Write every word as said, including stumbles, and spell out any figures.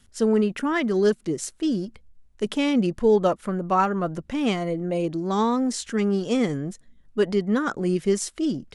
So when he tried to lift his feet, the candy pulled up from the bottom of the pan and made long, stringy ends, but did not leave his feet.